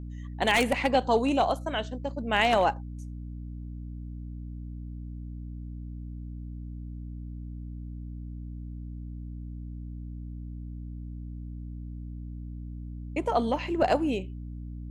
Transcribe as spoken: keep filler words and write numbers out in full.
انا عايزه حاجه طويله اصلا عشان تاخد معايا وقت. ايه ده، الله حلو قوي.